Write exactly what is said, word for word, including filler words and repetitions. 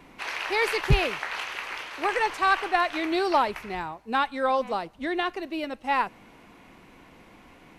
Here's the key. We're going to talk about your new life now, not your old life. You're not going to be in the past.